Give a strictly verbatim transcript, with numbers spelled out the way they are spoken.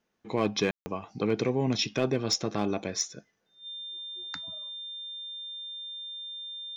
Giocò a Genova, dove trovò una città devastata dalla peste.